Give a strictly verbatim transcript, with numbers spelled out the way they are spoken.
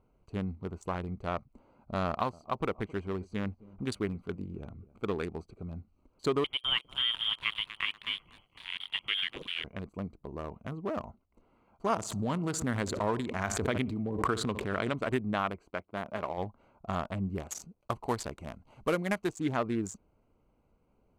tin with a sliding top. Uh, I'll I'll put up pictures really soon. I'm just waiting for the um, for the labels to come in. So those, and it's linked below as well. Plus, one listener has already asked if I can do more personal care items. I did not expect that at all. Uh, and yes, of course I can. But I'm going to have to see how these